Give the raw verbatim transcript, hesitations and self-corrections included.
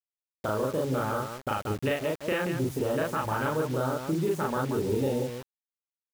वयतालो तेन्ना तातूंतले एकट्यान दुसऱ्याल्या सामाना मदला तुजें सामान दवरलें